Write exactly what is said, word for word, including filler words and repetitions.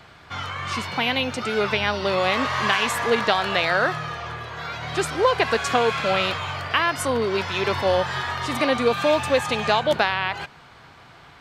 She's planning to do a Van Leeuwen. Nicely done there. Just look at the toe point. Absolutely beautiful. She's going to do a full twisting double back.